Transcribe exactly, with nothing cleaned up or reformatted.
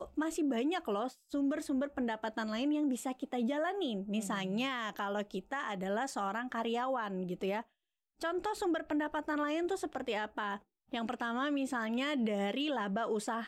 masih banyak loh sumber-sumber pendapatan lain yang bisa kita jalanin. Misalnya hmm. kalau kita adalah seorang karyawan gitu ya. Contoh sumber pendapatan lain tuh seperti apa? Yang pertama misalnya dari laba usaha